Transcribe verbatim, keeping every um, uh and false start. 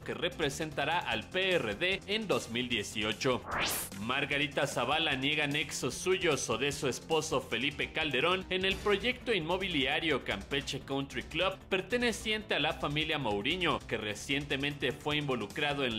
que representará al P R D en dos mil dieciocho. Margarita Zavala niega nexos suyos o de su esposo Felipe Calderón en el proyecto inmobiliario Campeche Country Club perteneciente a la familia Mourinho, que recientemente fue involucrado en